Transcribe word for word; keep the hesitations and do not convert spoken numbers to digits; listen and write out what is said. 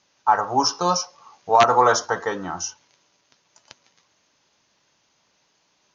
Arbustos o árboles pequeños.